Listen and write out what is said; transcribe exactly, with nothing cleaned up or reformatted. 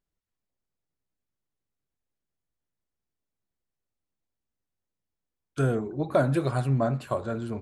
对，我感觉这个还是蛮挑战这种